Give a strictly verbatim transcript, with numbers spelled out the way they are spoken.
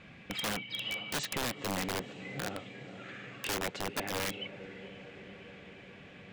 front. Disconnect the negative uh, cable to the battery.